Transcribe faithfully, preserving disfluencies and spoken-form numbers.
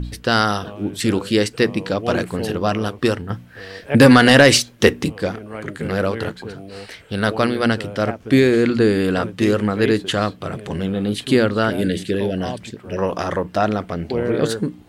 esta cirugía estética para conservar la pierna de manera estética, porque no era otra cosa, en la cual me iban a quitar piel de la pierna derecha para ponerla en la izquierda, y en la izquierda iban a, a rotar la pantorrilla. O sea,